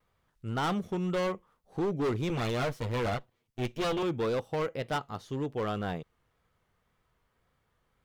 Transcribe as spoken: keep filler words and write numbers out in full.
নাম সুন্দৰ সুগঢ়ি মায়াৰ চেহেৰাত এতিয়ালৈ বয়সৰ এটা আঁচোৰো পৰা নাই।